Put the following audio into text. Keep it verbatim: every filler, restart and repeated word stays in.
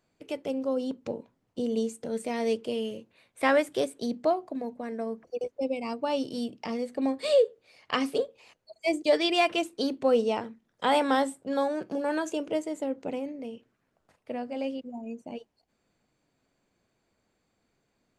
que tengo hipo y listo, o sea, de que, ¿sabes qué es hipo? Como cuando quieres beber agua y y haces como así. Entonces, yo diría que es hipo y ya. Además, no, uno no siempre se sorprende. Creo que elegiría esa. Y